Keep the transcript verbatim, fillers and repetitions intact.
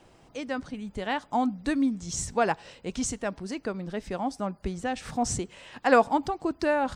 et d'un prix littéraire en deux mille dix, voilà, et qui s'est imposé comme une référence dans le paysage français. Alors, en tant qu'auteur,